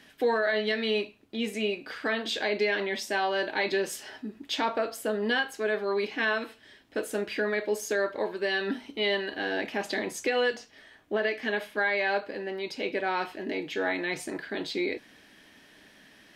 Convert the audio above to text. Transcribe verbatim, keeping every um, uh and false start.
For a yummy, easy crunch idea on your salad, I just chop up some nuts, whatever we have, put some pure maple syrup over them in a cast iron skillet, let it kind of fry up, and then you take it off and they dry nice and crunchy.